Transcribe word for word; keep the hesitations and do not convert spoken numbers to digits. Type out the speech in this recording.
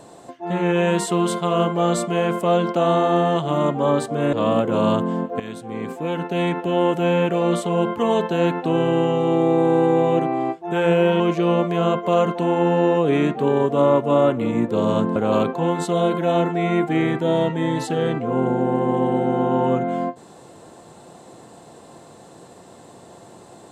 Jesús jamás me falta, jamás me hará, es mi fuerte y poderoso protector. De él yo me aparto y toda vanidad para consagrar mi vida a mi Señor.